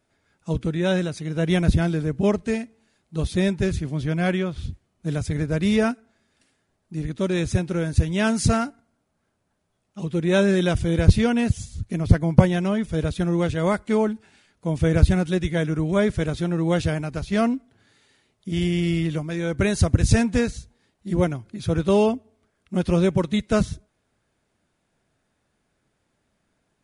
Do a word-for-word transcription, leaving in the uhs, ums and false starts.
autoridades de la Secretaría Nacional del Deporte, docentes y funcionarios de la Secretaría, directores de centros de enseñanza, autoridades de las federaciones que nos acompañan hoy, Federación Uruguaya de Básquetbol, Confederación Atlética del Uruguay, Federación Uruguaya de Natación y los medios de prensa presentes y bueno, y sobre todo nuestros deportistas